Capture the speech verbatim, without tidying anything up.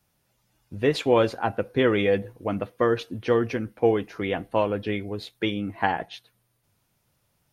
This was at the period when the first Georgian poetry anthology was being hatched.